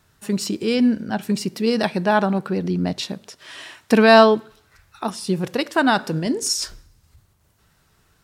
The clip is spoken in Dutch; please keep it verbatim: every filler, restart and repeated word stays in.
Functie één naar functie twee, dat je daar dan ook weer die match hebt. Terwijl, als je vertrekt vanuit de mens,